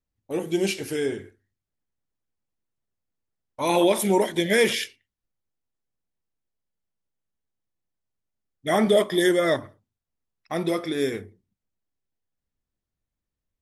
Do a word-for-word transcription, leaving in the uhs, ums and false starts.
اروح دمشق فين؟ اه هو اسمه روح دمشق. ده عنده اكل ايه بقى؟ عنده اكل ايه؟